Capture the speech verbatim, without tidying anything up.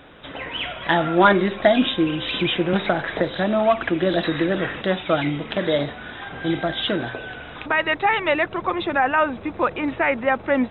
I've won this time. She she should also accept. Can we work together to develop Teso and Bukedde in particular? By the time Electoral Commission allows people inside their premises,